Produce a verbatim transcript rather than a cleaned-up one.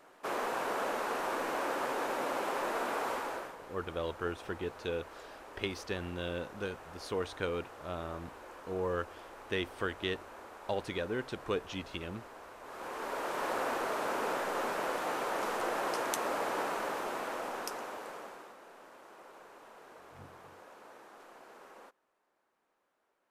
or developers forget to paste in the, the, the source code, um, or they forget altogether to put G T M.